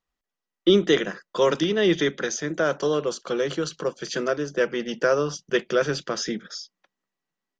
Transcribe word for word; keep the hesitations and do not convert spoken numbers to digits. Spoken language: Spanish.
Integra, coordina y representa a todos los colegios profesionales de habilitados de clases pasivas.